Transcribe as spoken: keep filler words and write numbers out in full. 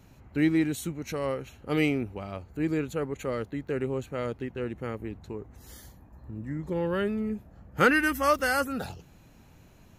three liter supercharged. I mean, wow, three liter turbocharged, three thirty horsepower, three thirty pound feet of torque. You gonna run you one hundred four thousand dollars.